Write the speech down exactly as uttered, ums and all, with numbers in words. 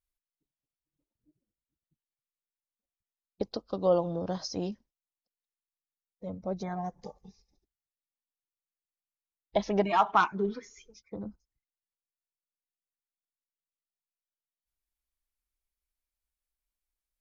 Itu kegolong murah sih. Tempo Gelato. Eh, segede apa dulu sih?